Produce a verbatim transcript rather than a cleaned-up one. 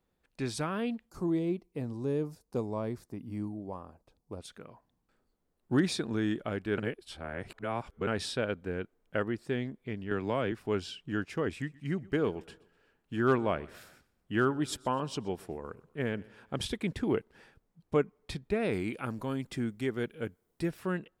Design, create, and live the life that you want. Let's go. Recently, I did an talk when I said that everything in your life was your choice. You you built your life. You're responsible for it. And I'm sticking to it. But today, I'm going to give it a different